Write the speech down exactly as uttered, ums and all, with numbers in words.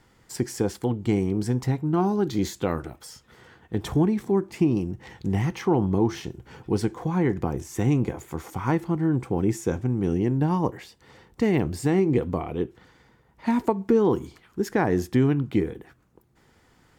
successful games and technology startups. In twenty fourteen, Natural Motion was acquired by Zynga for five hundred twenty-seven million dollars. Damn, Zynga bought it. Half a billy. This guy is doing good.